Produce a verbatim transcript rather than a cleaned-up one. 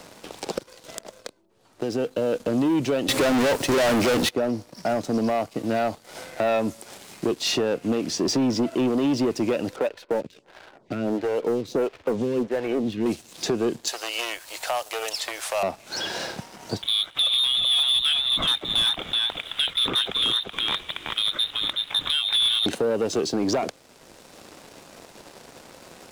There's a, a, a new drench gun, the OptiLine drench gun, out on the market now, um, which uh, makes it easy, even easier to get in the correct spot, and uh, also avoids any injury to the to the U. You can't go in too far. Further, so it's an exact